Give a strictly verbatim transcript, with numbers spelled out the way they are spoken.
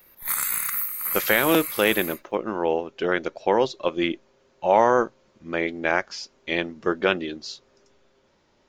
The family played an important role during the quarrels of the Armagnacs and Burgundians.